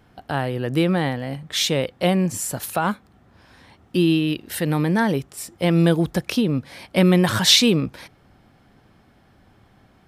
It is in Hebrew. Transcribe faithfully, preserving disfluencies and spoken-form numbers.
הילדים האלה, כשאין שפה, היא פנומנלית. הם מרותקים, הם מנחשים.